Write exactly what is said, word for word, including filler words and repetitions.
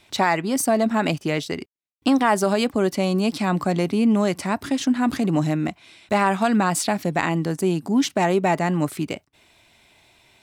چربی سالم هم احتیاج دارید. این غذاهای پروتئینی کم کالری نوع طبخشون هم خیلی مهمه. به هر حال مصرف به اندازه گوشت برای بدن مفیده.